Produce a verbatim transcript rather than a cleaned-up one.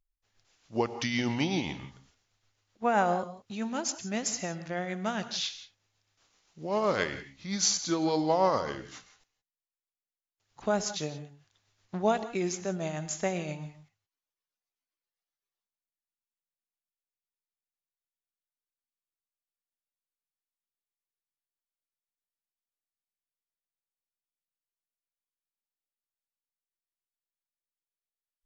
What do you mean? Well, you must miss him very much. Why? He's still alive. Question. What is the man saying?